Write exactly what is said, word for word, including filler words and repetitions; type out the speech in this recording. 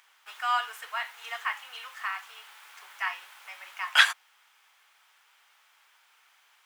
นี่ก็รู้สึกว่าดีแล้วค่ะที่มีลูกค้าที่ถูกใจในบริการ